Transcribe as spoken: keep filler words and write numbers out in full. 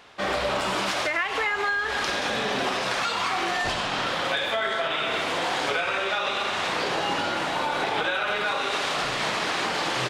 Say hi, Grandma. Head first, honey. Put that on your belly. Put that on your belly.